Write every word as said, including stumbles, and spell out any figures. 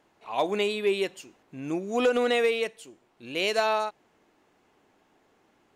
ఆవు నెయ్యి వేయచ్చు, నువ్వుల నూనె వేయచ్చు, లేదా